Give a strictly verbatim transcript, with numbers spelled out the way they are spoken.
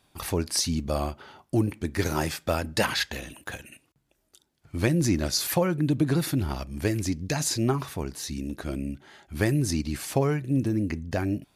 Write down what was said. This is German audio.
nachvollziehbar und begreifbar darstellen können. Wenn Sie das Folgende begriffen haben, wenn Sie das nachvollziehen können, wenn Sie die folgenden Gedanken